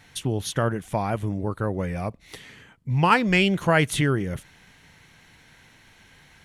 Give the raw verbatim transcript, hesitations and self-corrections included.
We'll start at five and work our way up. My main criteria